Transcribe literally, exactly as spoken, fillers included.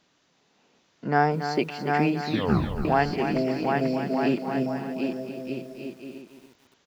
nine six three one one one eight eight eight eight eight eight